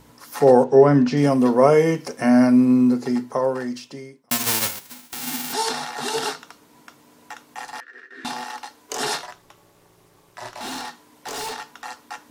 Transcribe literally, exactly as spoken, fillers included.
for O M G on the right and the Power H D on the left.